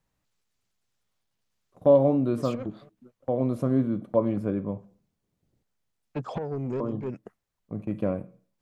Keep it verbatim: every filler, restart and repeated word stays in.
Trois rounds de T'es cinq sûr? minutes. Trois rounds de cinq minutes ou de trois minutes, ça dépend. C'est trois rounds, Trois elle est minutes. belle. Ok, carré.